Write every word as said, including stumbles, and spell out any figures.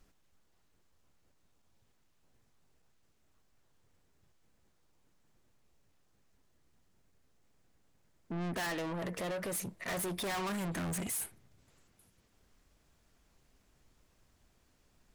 Dale, mujer, claro que sí. Así que vamos entonces.